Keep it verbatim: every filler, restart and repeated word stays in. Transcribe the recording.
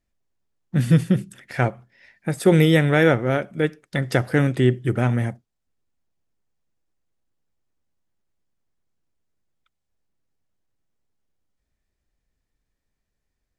ครับถ้าช่วงนี้ยังได้แบบว่าได้ยังจับเครื่องดนตรีอยู่บ้างไหมครับ